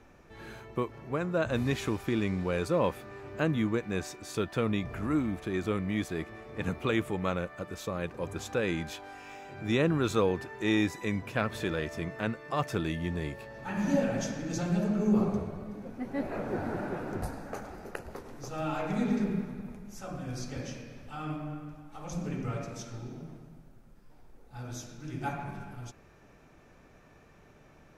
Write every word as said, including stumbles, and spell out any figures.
But when that initial feeling wears off, and you witness Sir Tony groove to his own music in a playful manner at the side of the stage, the end result is encapsulating and utterly unique. I'm here actually because I never grew up. So I'll give you a little something of a sketch. Um, I wasn't very bright at school. I was really backward. I was